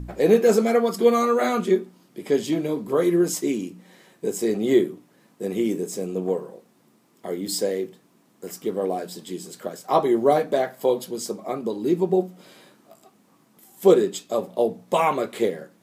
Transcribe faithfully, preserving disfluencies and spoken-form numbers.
And it doesn't matter what's going on around you, because you know greater is He that's in you than he that's in the world. Are you saved? Let's give our lives to Jesus Christ. I'll be right back, folks, with some unbelievable footage of Obamacare.